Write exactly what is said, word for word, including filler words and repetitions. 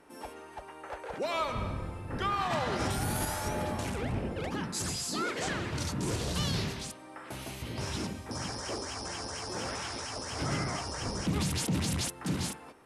One, go!